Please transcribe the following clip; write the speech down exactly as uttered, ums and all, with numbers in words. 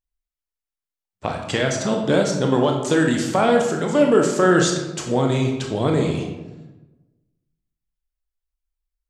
Podcast Help Desk number one thirty-five for November first, twenty twenty.